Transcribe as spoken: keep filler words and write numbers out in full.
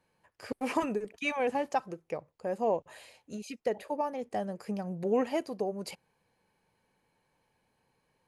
그런 느낌을 살짝 느껴. 그래서 이십 대 초반일 때는 그냥 뭘 해도 너무 재